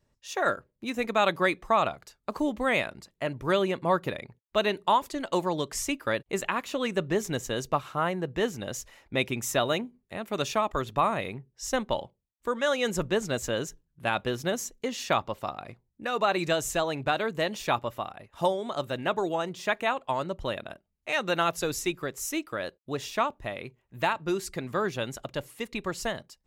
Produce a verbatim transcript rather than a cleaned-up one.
Sure, you think about a great product, a cool brand, and brilliant marketing, but an often overlooked secret is actually the businesses behind the business, making selling, and for the shoppers buying, simple. For millions of businesses, that business is Shopify. Nobody does selling better than Shopify, home of the number one checkout on the planet. And the not-so-secret secret, with Shop Pay, that boosts conversions up to fifty percent.